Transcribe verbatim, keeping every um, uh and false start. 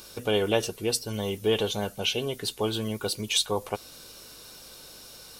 проявлять ответственное и бережное отношение к использованию космического пространства.